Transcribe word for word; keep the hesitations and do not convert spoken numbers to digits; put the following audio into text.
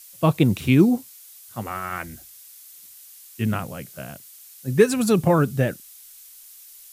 fucking Q? Come on. Did not like that. Like, this was the part that